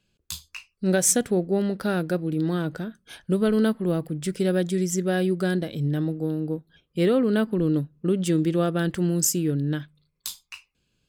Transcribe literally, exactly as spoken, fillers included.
nga ssatu ogw'omukaaga buli mwaka luba lunaku lwa kujjukira bajulizi ba Uganda e Namugongo era olunaku luno lujjumbirwa abantu mu nsi yonna.